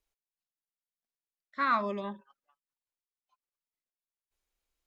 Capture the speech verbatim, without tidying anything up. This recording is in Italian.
Cavolo.